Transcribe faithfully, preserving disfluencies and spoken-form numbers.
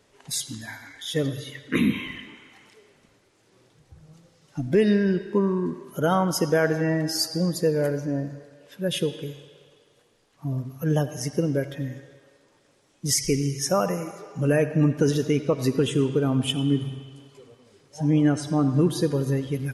بسم الله الرحمن الرحيم. बिल्कुल आराम से बैठ जाएं, सुकून से बैठ जाएं, फ्रेश होके और अल्लाह के जिक्र में बैठे हैं, जिसके लिए सारे मलाइक मुंतज़िर थे, कब जिक्र शुरू करें हम शामिल हों. ज़मीन आसमान नूर से भर जाएगी.